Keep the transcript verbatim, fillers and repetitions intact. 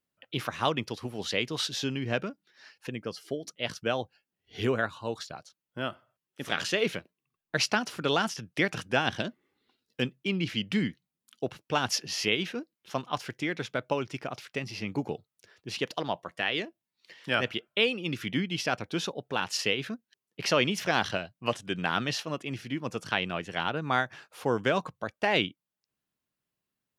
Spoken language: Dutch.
in verhouding tot hoeveel zetels ze nu hebben, vind ik dat Volt echt wel heel erg hoog staat. Ja. In vraag zeven. Er staat voor de laatste dertig dagen een individu op plaats zeven van adverteerders bij politieke advertenties in Google. Dus je hebt allemaal partijen. Ja. Dan heb je één individu, die staat ertussen op plaats zeven. Ik zal je niet vragen wat de naam is van dat individu, want dat ga je nooit raden. Maar voor welke partij